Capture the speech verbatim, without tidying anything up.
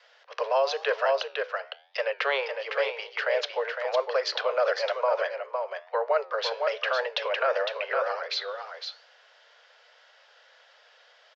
But the laws are different. Laws are different. In a dream, in a you dream, may be transported from one place to another in a moment, in a moment, where one person may turn into another under your eyes.